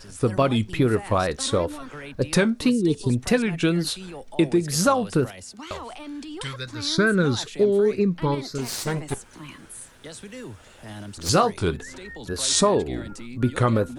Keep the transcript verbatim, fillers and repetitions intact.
the body purify itself. Attempting with intelligence, it exalteth itself, to the discerners all impulses sanctify. Yes, we do. And I'm exalted, the soul becometh